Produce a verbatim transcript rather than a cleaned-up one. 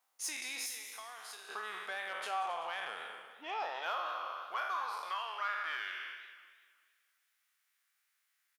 C D C and Carnes did a pretty bang up job on Wendell. Yeah, you know, Wendell's an alright dude.